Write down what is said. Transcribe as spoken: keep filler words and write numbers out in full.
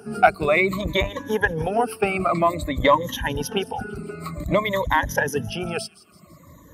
accolade, he gained even more fame amongst the young Chinese people. Nomianu acts as a genius